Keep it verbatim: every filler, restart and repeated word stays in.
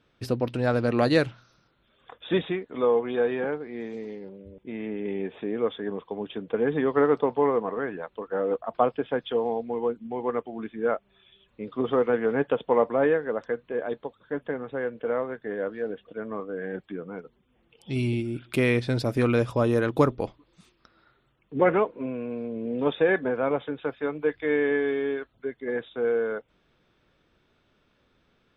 ¿Tuviste oportunidad de verlo ayer? Sí, sí, lo vi ayer y, y sí, lo seguimos con mucho interés y yo creo que todo el pueblo de Marbella, porque aparte se ha hecho muy buen, muy buena publicidad, incluso en avionetas por la playa, que la gente, hay poca gente que no se haya enterado de que había el estreno de El Pionero. ¿Y qué sensación le dejó ayer el cuerpo? Bueno, mmm, no sé, me da la sensación de que de que es eh,